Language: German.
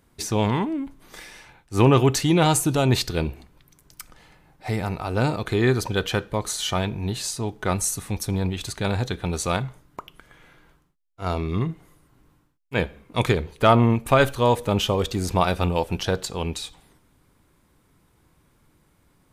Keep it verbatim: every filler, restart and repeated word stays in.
Ich so, hm, so eine Routine hast du da nicht drin. Hey an alle, okay, das mit der Chatbox scheint nicht so ganz zu funktionieren, wie ich das gerne hätte. Kann das sein? Ähm, nee, okay, dann pfeift drauf, dann schaue ich dieses Mal einfach nur auf den Chat und